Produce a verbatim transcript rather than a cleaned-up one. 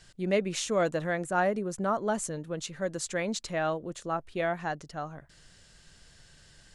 You may be sure that her anxiety was not lessened when she heard the strange tale which Lapierre had to tell her.